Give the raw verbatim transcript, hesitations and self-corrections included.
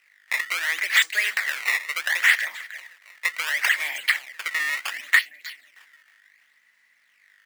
The end of slavery to the crystal, the boy said to the midnight.